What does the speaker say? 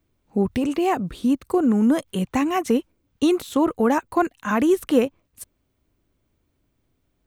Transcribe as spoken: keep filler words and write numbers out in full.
hotel ᱨᱮᱭᱟᱜ ᱵᱷᱤᱛ ᱠᱚ ᱱᱩᱱᱟᱹᱜ ᱮᱛᱟᱝᱼᱟ ᱡᱮ ᱤᱧ ᱥᱳᱨ ᱚᱲᱟᱜ ᱠᱷᱚᱱ ᱟᱹᱲᱤᱥ ᱜᱮ